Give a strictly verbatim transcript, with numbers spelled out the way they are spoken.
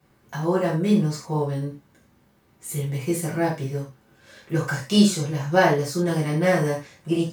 ahora menos joven. Se envejece rápido. Los casquillos, las balas, una granada,